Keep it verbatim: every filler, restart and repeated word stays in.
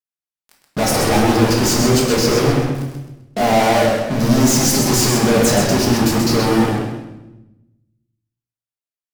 was das lange Diskussion spreche, äh, wie siehst du das in der zeitlichen Entwicklung